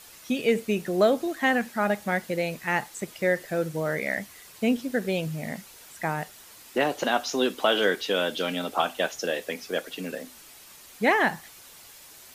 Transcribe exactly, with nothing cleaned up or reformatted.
He is the Global Head of Product Marketing at Secure Code Warrior. Thank you for being here, Scott. Yeah, it's an absolute pleasure to uh, join you on the podcast today. Thanks for the opportunity. Yeah.